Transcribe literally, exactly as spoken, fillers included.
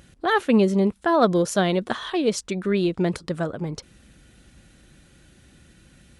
Laughing is an infallible sign of the highest degree of mental development.